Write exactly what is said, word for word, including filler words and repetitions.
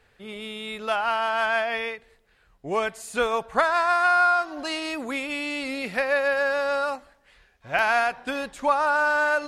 Light, what so proudly we hailed at the twilight